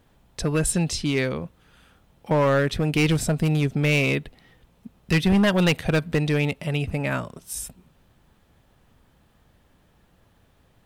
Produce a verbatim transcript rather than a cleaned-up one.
to listen to you or to engage with something you've made, they're doing that when they could have been doing anything else.